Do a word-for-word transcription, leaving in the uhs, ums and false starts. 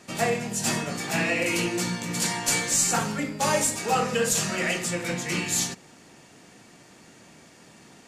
Pain, terror, pain. Sacrifice, blunders, creativities.